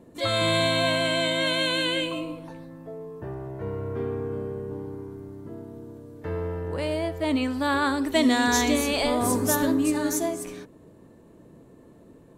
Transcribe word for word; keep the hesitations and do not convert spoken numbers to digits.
day with any luck, the night holds the music.